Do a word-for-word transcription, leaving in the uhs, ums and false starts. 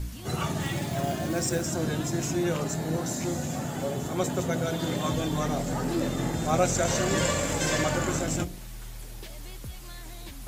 NSS और NCC और sports और समस्त प्रकार के विभागों द्वारा भारत शासन और मध्य प्रदेश शासन